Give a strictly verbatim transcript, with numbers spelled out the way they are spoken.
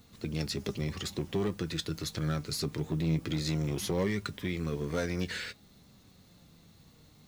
От Агенция Пътна инфраструктура пътищата в страната са проходими при зимни условия, като има въведени